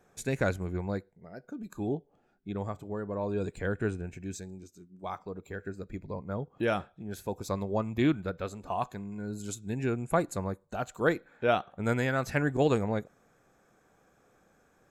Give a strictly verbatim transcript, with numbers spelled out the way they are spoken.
Snake Eyes movie. I'm like, that could be cool. You don't have to worry about all the other characters and introducing just a whack load of characters that people don't know. Yeah. You just focus on the one dude that doesn't talk and is just ninja and fights. I'm like, that's great. Yeah. And then they announced Henry Golding. I'm like,